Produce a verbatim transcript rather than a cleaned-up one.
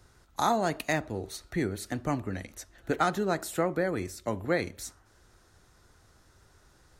I like apples, pears, and pomegranates, but I do like strawberries or grapes.